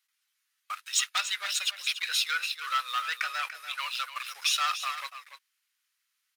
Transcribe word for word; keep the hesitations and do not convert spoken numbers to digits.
Participà en diverses conspiracions durant la dècada ominosa per forçar el retorn.